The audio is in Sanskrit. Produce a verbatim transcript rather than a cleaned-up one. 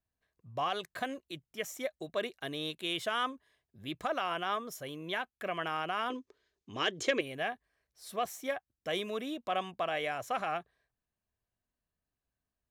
बाल्खन् इत्यस्य उपरि अनेकेषां विफलानां सैन्याक्रमणानां माध्यमेन स्वस्य तैमूरीपरम्परया सह